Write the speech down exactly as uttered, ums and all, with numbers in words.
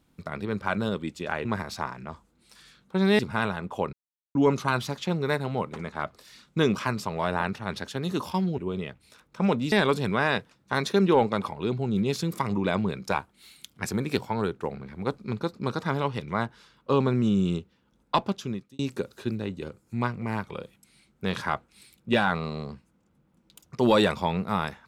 ต่างๆที่เป็นพาร์ทเนอร์ วี จี ไอ มหาศาลเนาะเพราะฉะนั้นสิบห้าล้านคนรวม transaction กันได้ทั้งหมดนี่นะครับ หนึ่งพันสองร้อย ล้าน transaction นี่คือข้อมูลด้วยเนี่ยทั้งหมดนี้เนี่ยเราจะเห็นว่าการเชื่อมโยงกันของเรื่องพวกนี้เนี่ยซึ่งฟังดูแล้วเหมือนจะอาจจะไม่ได้เกี่ยวข้องโดยตรงนะครับมันก็มันก็มันก็ทำให้เราเห็นว่าเออมันมี opportunity เกิดขึ้นได้เยอะมากๆเลยนะครับอย่างตัวอย่างของอ่า